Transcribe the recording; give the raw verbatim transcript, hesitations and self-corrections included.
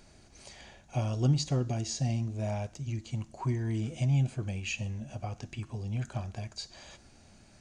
Uh, let me start by saying that you can query any information about the people in your contacts